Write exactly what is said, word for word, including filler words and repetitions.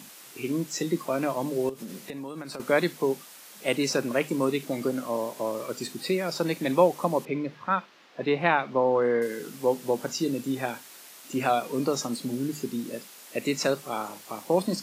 hen til det grønne område. Den måde, man så gør det på, er det så den rigtige måde, det kan man gå ind og, og, og diskutere og sådan, ikke? Men hvor kommer pengene fra? Og det er her, hvor, øh, hvor, hvor partierne de har, de har undret sig en smule, fordi at, at det er taget fra, fra forsknings